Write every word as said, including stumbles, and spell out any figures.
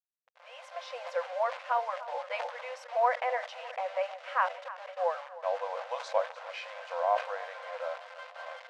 These machines are more powerful, they produce more energy, and they have to perform. Although it looks like the machines are operating at a